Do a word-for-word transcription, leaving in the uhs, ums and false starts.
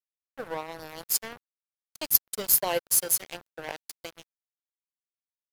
The wrong answer takes me to a slide that says they're incorrect. They need